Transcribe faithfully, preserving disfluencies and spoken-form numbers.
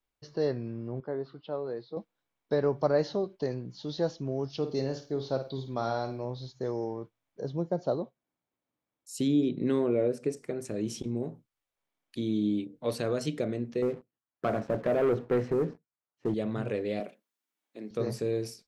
Este, nunca había escuchado de eso, pero para eso te ensucias mucho, tienes que usar tus manos, este, o es muy cansado. Sí, no, la verdad es que es cansadísimo y, o sea, básicamente para sacar a los peces se llama Ujú. redear. Sí. Entonces,